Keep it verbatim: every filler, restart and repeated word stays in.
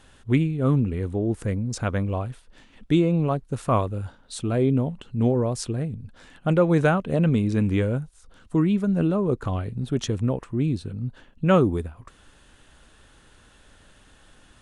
We only of all things having life, being like the Father, slay not, nor are slain, and are without enemies in the earth, for even the lower kinds, which have not reason, know without